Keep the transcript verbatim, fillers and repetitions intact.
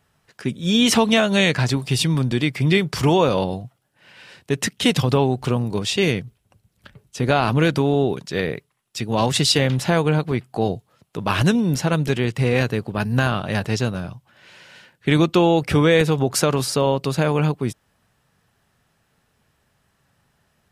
그 이 성향을 가지고 계신 분들이 굉장히 부러워요. 근데 특히 더더욱 그런 것이 제가 아무래도 이제 지금 와우 씨씨엠 사역을 하고 있고 또 많은 사람들을 대해야 되고 만나야 되잖아요. 그리고 또 교회에서 목사로서 또 사역을 하고 있